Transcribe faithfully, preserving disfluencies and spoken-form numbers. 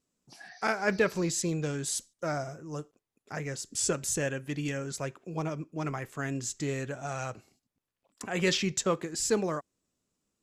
I, I've definitely seen those, uh, look, I guess, subset of videos. Like one of one of my friends did. Uh, I guess she took a similar